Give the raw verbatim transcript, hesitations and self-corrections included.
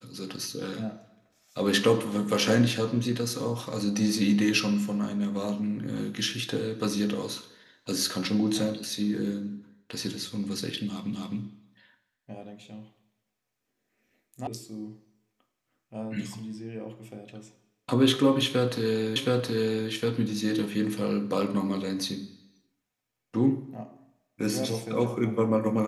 Also das, äh, Ja. aber ich glaube, wahrscheinlich haben sie das auch, also diese Idee schon von einer wahren äh, Geschichte basiert aus. Also es kann schon gut sein, Ja, dass sie, äh, dass sie das von was Echtem haben haben. ja, denke ich auch. Na, dass du, äh, dass du die Serie auch gefeiert hast. Aber ich glaube, ich werde, ich werde, ich werde mir die Serie auf jeden Fall bald nochmal reinziehen. Du? Ja, ich Wirst werde auf es jeden auch Fall irgendwann mal nochmal